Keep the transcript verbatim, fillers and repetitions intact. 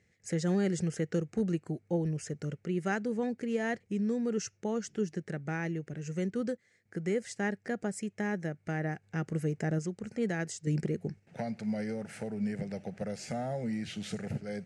Sejam eles no setor público ou no setor privado, vão criar inúmeros postos de trabalho para a juventude que deve estar capacitada para aproveitar as oportunidades de emprego. Quanto maior for o nível da cooperação, e isso se reflete